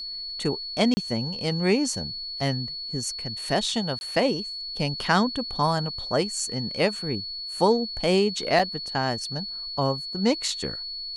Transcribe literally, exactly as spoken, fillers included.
to anything in reason, and his confession of faith can count upon a place in every full-page advertisement of the mixture.